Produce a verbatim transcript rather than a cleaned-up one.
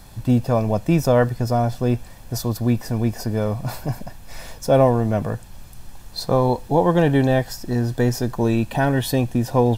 detail on what these are, because honestly this was weeks and weeks ago so I don't remember. So what we're going to do next is basically countersink these holes